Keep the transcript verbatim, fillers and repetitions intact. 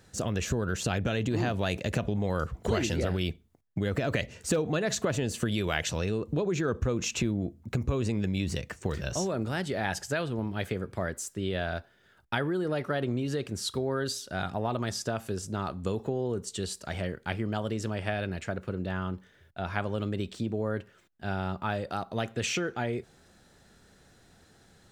on the shorter side, but I do have like a couple more questions. Please, yeah. Are we we okay? Okay. So my next question is for you, actually. What was your approach to composing the music for this? Oh, I'm glad you asked, because that was one of my favorite parts. The uh, I really like writing music and scores. Uh, a lot of my stuff is not vocal. It's just I hear I hear melodies in my head and I try to put them down. Uh, have a little MIDI keyboard. Uh, I uh, like the shirt. I